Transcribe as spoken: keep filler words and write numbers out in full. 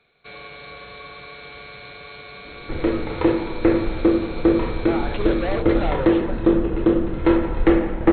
Ah, que legal, cara.